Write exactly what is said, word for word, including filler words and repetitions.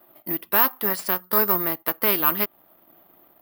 nyt päättyessä toivomme, että teillä on hetki